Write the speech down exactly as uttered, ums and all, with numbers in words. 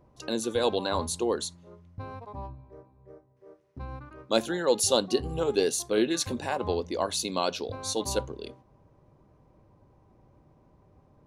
and is available now in stores. My three-year-old son didn't know this, but it is compatible with the R C module, sold separately.